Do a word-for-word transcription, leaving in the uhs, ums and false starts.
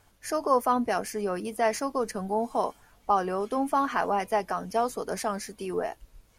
收购方表示有意在收购成功后保留东方海外在港交所的上市地位。